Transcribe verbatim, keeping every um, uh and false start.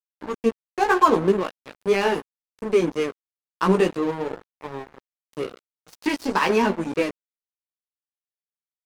뭐 특별한 건 없는 것 같아요. 그냥 근데 이제 아무래도 어, 이제 스트레치 많이 하고 이래야